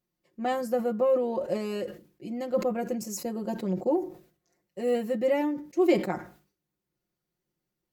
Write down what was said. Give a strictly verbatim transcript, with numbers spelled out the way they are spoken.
mając do wyboru y, innego pobratymcę swojego gatunku, y, wybierają człowieka.